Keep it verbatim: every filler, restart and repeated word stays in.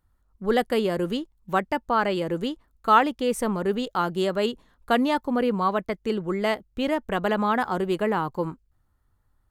உலக்கை அருவி, வட்டப்பாறை அருவி, காளிகேசம் அருவி ஆகியவை கன்னியாகுமரி மாவட்டத்தில் உள்ள பிற பிரபலமான அருவிகள் ஆகும்.